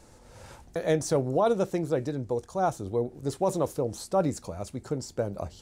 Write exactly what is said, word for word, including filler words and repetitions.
And so one of the things that I did in both classes, where this wasn't a film studies class, we couldn't spend a